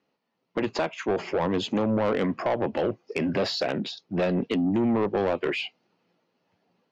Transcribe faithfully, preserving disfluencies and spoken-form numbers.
but its actual form is no more improbable, in this sense, than innumerable others.